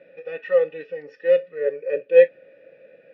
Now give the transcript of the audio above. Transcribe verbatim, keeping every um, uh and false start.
I try and do things good and, and big.